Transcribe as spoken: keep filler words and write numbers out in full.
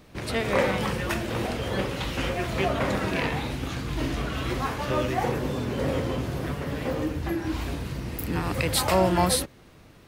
Turn. Now it's almost